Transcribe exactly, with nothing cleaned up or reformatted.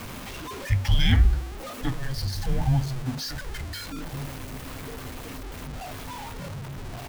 He claimed that his phone was intercepted.